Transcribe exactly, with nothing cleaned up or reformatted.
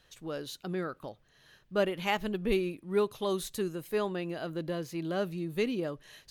was a miracle. But it happened to be real close to the filming of the Does He Love You video.